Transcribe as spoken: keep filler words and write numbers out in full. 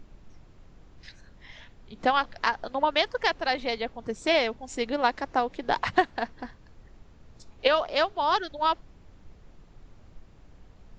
Então, a- a- no momento que a tragédia acontecer, eu consigo ir lá catar o que dá. Eu, eu moro numa